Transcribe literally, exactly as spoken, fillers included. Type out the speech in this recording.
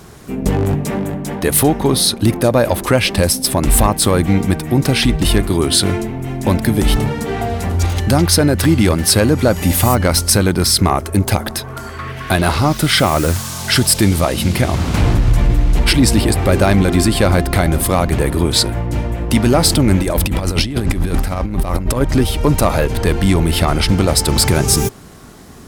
Der Fokus liegt dabei auf Crashtests von Fahrzeugen mit unterschiedlicher Größe und Gewicht. Dank seiner Tridion-Zelle bleibt die Fahrgastzelle des Smart intakt. Eine harte Schale schützt den weichen Kern. Schließlich ist bei Daimler die Sicherheit keine Frage der Größe. Die Belastungen, die auf die Passagiere gewirkt haben, waren deutlich unterhalb der biomechanischen Belastungsgrenzen.